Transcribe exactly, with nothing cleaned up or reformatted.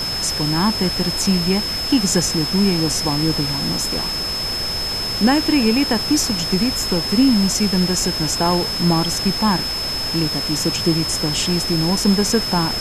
sponate ter cilje, ki jih zasledujejo svojo dejavnostjo. Najprej je leta tisoč devetsto triinsedemdeset nastal Morski park, leta tisoč devetsto šestinosemdeset pa